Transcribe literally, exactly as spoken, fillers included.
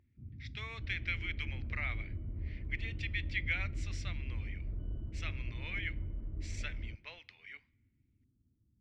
Что ты это выдумал, право? Где тебе тягаться со мною? Со мною? С самим балдою?